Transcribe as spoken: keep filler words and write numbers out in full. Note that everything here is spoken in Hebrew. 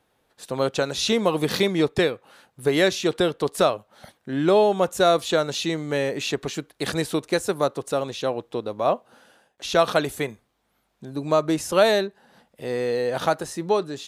זאת אומרת שאנשים מרוויחים יותר, ויש יותר תוצר. לא מצב שאנשים שפשוט הכניסו את כסף והתוצר נשאר אותו דבר. שער חליפין. לדוגמה בישראל, אחת הסיבות זה